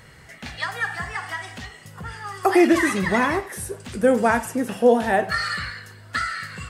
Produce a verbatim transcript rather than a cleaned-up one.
Okay, this is wax. They're waxing his whole head.